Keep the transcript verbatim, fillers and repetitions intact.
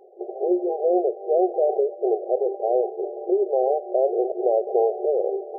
Where you hold a strong foundation in public policy, true law, and international affairs.